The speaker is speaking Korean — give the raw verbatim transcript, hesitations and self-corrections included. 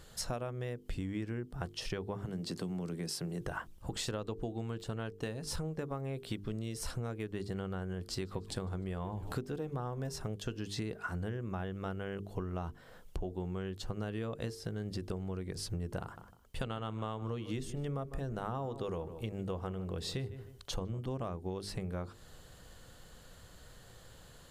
사람의 비위를 맞추려고 하는지도 모르겠습니다. 혹시라도 복음을 전할 때 상대방의 기분이 상하게 되지는 않을지 걱정하며 그들의 마음에 상처 주지 않을 말만을 골라 복음을 전하려 애쓰는지도 모르겠습니다. 편안한 마음으로 예수님 앞에 나아오도록 인도하는 것이 전도라고 생각합니다.